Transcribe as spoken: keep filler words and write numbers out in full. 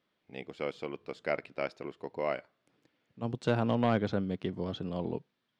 niin kuin se olisi ollut tuossa kärkitaistelussa koko ajan. No, mutta sehän on aikaisemminkin vuosina ollut